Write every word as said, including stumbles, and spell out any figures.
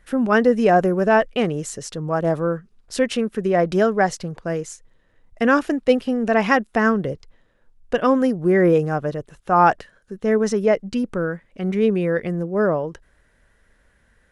from one to the other without any system whatever, searching for the ideal resting place, and often thinking that I had found it, but only wearying of it at the thought that there was a yet deeper and dreamier in the world.